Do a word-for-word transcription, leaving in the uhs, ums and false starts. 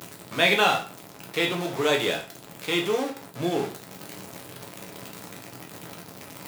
মেঘনা সেইটো মোক ঘূৰাই দিয়া সেইটো মোৰ